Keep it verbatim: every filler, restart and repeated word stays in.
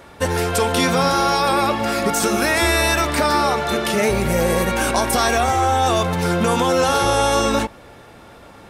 Don't give up, it's a little complicated, all tied up, no more love.